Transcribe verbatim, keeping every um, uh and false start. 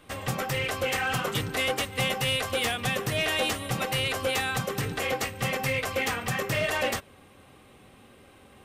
जिथे जिथे देखिया मैं तेरा ही रूप देखिया।